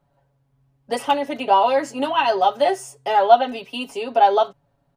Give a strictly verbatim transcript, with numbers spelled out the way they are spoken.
this one hundred fifty dollars, you know why I love this? And I love M V P too, but I love